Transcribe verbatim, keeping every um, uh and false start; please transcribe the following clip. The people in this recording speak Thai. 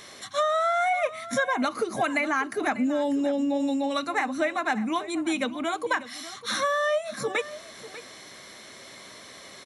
เฮ้ย คือแบบ แล้วคือคนในร้านคือแบบงง ๆ ๆ ๆ แล้วก็แบบ เฮ้ย มาแบบร่วมยินดีกับกูด้วย แล้วกูแบบ เฮ้ย คือไม่